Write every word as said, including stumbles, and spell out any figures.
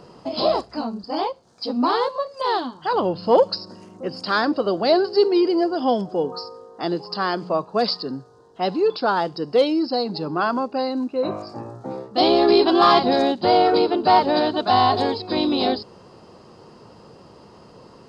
And here comes Aunt Jemima now. Hello, folks. It's time for the Wednesday meeting of the home folks. And it's time for a question. Have you tried today's Aunt Jemima pancakes? They're even lighter, they're even better, the batter's creamier.